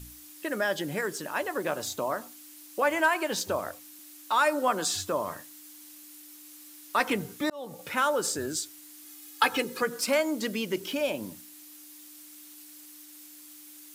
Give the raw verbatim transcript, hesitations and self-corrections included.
You can imagine Herod said, I never got a star. Why didn't I get a star? I want a star. I can build palaces. I can pretend to be the king.